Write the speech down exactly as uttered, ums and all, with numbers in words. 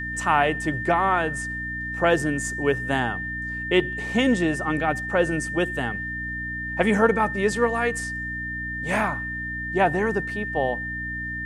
tied to God's presence with them. It hinges on God's presence with them. Have you heard about the Israelites? Yeah. Yeah, they're the people